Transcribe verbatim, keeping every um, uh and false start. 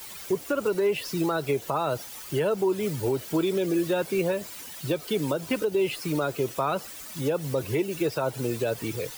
उत्तर प्रदेश सीमा के पास यह बोली भोजपुरी में मिल जाती है, जबकि मध्य प्रदेश सीमा के पास यह बघेली के साथ मिल जाती है।